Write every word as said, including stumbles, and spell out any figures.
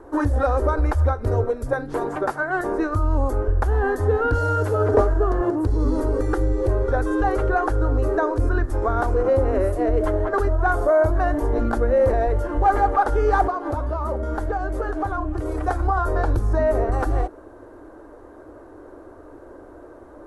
With love and it's got no intentions to hurt you, hurt you. Just stay close to me, don't slip away. And with that ferment we pray. Wherever Kiabamba go, girls will follow to keep that mom and say.